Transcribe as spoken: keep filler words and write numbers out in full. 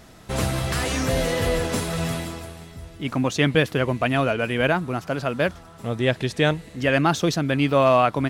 Y como siempre estoy acompañado de Albert Rivera. Buenas tardes, Albert. Buenos días, Cristian. Y además hoy se han venido a comentar